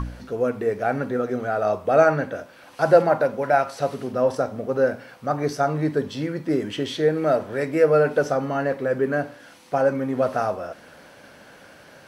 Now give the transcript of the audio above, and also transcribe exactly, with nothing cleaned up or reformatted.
කවර්ඩේ ගන්නට ඒ වගේම ඔයාලා බලන්නට අද මට ගොඩාක් සතුටු දවසක්. මොකද මගේ සංගීත ජීවිතයේ විශේෂයෙන්ම රෙගේ වලට සම්මානයක් ලැබෙන පළවෙනි වතාව.